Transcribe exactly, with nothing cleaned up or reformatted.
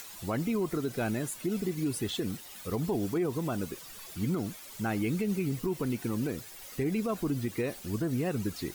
வண்டி ஓட்டுறதுக்கான skill review session ரொம்ப உபயோகமானது. இன்னும் நான் எங்கெங்க இம்ப்ரூவ் பண்ணிக்கணும்னு தெளிவா புரிஞ்சுக்க உதவியா இருந்துச்சு.